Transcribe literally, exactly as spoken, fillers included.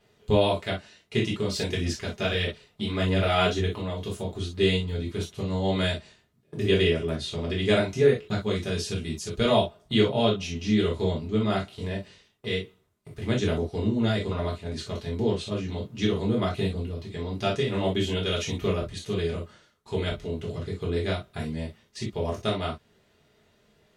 poca, che ti consente di scattare in maniera agile con un autofocus degno di questo nome, devi averla, insomma, devi garantire la qualità del servizio. Però io oggi giro con due macchine e prima giravo con una e con una macchina di scorta in borsa, oggi mo- giro con due macchine con due ottiche montate e non ho bisogno della cintura da pistolero, come appunto qualche collega, ahimè, si porta, ma